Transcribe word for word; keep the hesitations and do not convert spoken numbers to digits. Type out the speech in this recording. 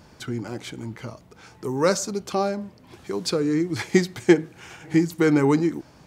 between action and cut. The rest of the time, he'll tell you he, he's been he's been there. When you